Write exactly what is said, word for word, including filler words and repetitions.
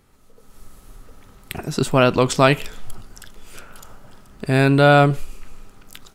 This is what it looks like. And um,